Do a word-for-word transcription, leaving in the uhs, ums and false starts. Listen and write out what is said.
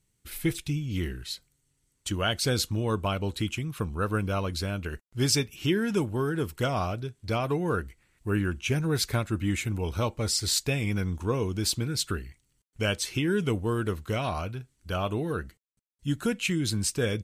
fifty years. To access more Bible teaching from Reverend Alexander, visit hear the word of god dot org, where your generous contribution will help us sustain and grow this ministry. That's hear the word of god dot org. You could choose instead